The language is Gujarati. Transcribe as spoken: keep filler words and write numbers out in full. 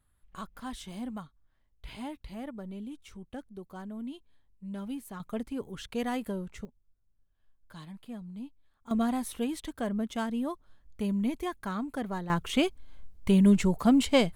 આખા શહેરમાં ઠેર ઠેર બનેલી છૂટક દુકાનોની નવી સાંકળથી ઉશ્કેરાઈ ગયો છું, કારણ કે અમને અમારા શ્રેષ્ઠ કર્મચારીઓ તેમને ત્યાં કામ કરવા લાગશે તેનું જોખમ છે.